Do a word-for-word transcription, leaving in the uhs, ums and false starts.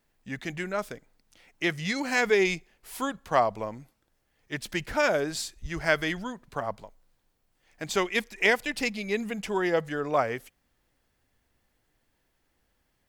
you can do nothing. If you have a fruit problem, it's because you have a root problem. And so if after taking inventory of your life,